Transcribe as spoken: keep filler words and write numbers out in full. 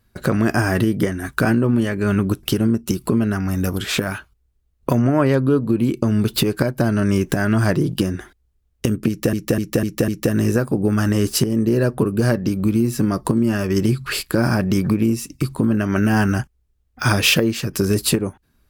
Kamwe ahari igana kandi omuyaga nigutiira emiti ikumi na mwenda buri shaaha. Omwoyo gwe guri omu bicweka ataano n'etaano hari igana. Empita neeza kuguma neekyendera kuruga aha digurizi makumi abiri kuhika aha digurizi ikumi na munaana aha shaaha ishatu z'ekiro.